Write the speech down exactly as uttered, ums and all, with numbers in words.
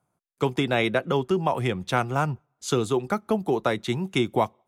Công ty này đã đầu tư mạo hiểm tràn lan, sử dụng các công cụ tài chính kỳ quặc